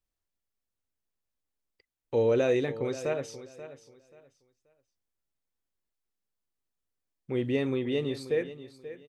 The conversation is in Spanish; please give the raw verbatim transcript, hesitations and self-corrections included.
Hola Dylan, ¿cómo estás? Muy bien, muy bien. ¿Y usted?